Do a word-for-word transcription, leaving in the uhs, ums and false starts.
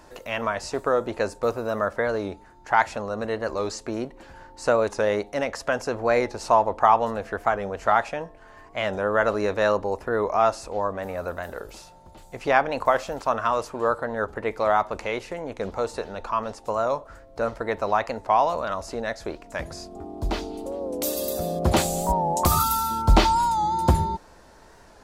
and my Supra, because both of them are fairly traction limited at low speed. So it's an inexpensive way to solve a problem if you're fighting with traction, and they're readily available through us or many other vendors. If you have any questions on how this would work on your particular application, you can post it in the comments below. Don't forget to like and follow, and I'll see you next week. Thanks.